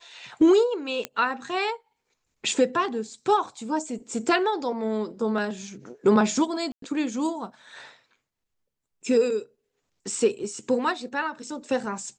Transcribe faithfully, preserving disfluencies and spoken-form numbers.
Oui, mais après, je fais pas de sport, tu vois? C'est c'est tellement dans mon dans ma j dans ma journée de tous les jours que c'est c'est pour moi, j'ai pas l'impression de faire un